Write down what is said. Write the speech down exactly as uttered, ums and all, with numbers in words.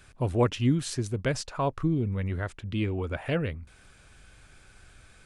Of what use is the best harpoon when you have to deal with a herring?